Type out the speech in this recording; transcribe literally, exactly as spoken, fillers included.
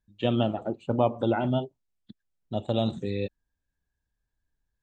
تجمع مع الشباب بالعمل مثلا في